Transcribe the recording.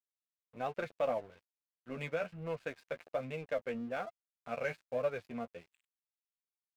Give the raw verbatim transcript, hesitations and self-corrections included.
En altres paraules, l'univers no s'està expandint cap enllà a res fora de si mateix.